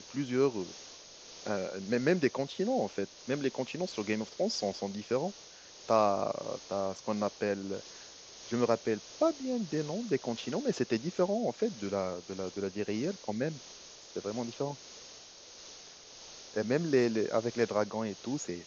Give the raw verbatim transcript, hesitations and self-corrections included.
plusieurs, euh, même, même des continents en fait. Même les continents sur Game of Thrones sont, sont différents. T'as, t'as ce qu'on appelle, je me rappelle pas bien des noms des continents, mais c'était différent en fait de la, de la, de la vie réelle quand même. C'était vraiment différent. Et même les, les- avec les dragons et tout, c'est